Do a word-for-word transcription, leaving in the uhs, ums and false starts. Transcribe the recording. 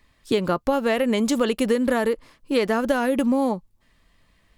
எங்க அப்பா வேற நெஞ்சு வலிக்குதுன்றாரு, ஏதாவது ஆயிடுமோ?